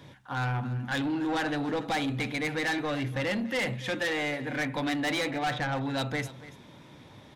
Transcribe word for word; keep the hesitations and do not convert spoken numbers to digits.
a algún lugar de Europa y te querés ver algo diferente, yo te recomendaría que vayas a Budapest.